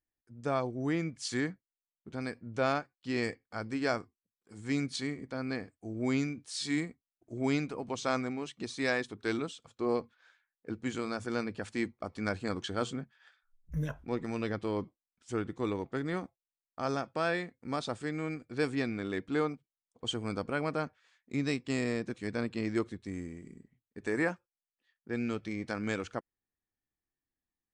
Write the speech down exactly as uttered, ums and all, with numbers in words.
Da Vinci, που ήταν Da και αντί για Vinci ήταν Vinci, Wind όπως άνεμος και σι άι στο τέλος. Αυτό ελπίζω να θέλανε και αυτοί από την αρχή να το ξεχάσουν. Ναι. Μόνο και μόνο για το θεωρητικό λογοπαίγνιο. Αλλά πάει, μας αφήνουν, δεν βγαίνουν λέει πλέον όσο έχουν τα πράγματα. Είναι και τέτοιο, ήταν και ιδιόκτητη εταιρεία. Δεν είναι ότι ήταν μέρος κάποιου